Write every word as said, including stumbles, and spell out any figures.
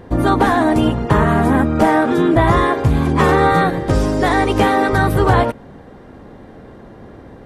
そばにあったんだ。ああ、何か話すわけ